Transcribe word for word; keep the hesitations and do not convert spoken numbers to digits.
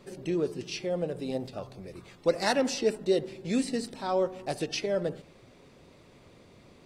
do as the chairman of the Intel Committee. What Adam Schiff did, use his power as a chairman